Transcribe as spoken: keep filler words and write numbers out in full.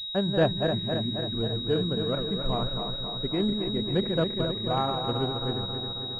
And the heavy with them and rusty cars begins to get mixed up with loud, the little critters.